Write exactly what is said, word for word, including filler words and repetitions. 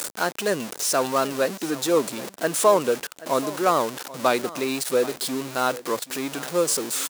At length someone went to the jogi and found it on the ground by the place where the queen had prostrated herself.